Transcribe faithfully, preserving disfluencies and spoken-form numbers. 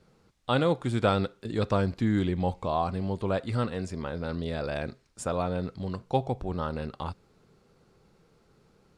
Aina kun kysytään jotain tyylimokaa, niin mulla tulee ihan ensimmäisenä mieleen sellainen mun kokopunainen at.